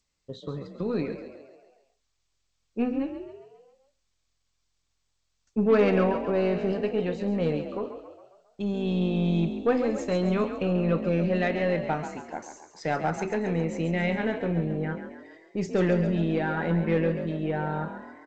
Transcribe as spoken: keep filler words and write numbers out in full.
de sus estudios. Ujú. Bueno, eh, fíjate que yo soy médico y pues enseño en lo que es el área de básicas. O sea, básicas de medicina es anatomía, histología, embriología.